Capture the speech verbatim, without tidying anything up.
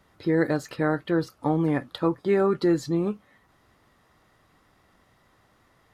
appear as characters only at Tokyo Disney.